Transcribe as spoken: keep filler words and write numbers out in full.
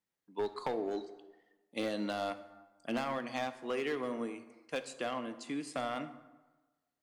cold. And uh, an hour and a half later, when we touched down in Tucson,